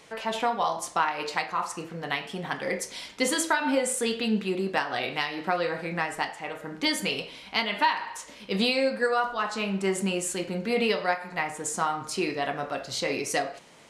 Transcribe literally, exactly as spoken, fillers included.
Orchestral Waltz by Tchaikovsky from the nineteen hundreds. This is from his Sleeping Beauty ballet. Now you probably recognize that title from Disney, and in fact, if you grew up watching Disney's Sleeping Beauty, you'll recognize the song too that I'm about to show you. So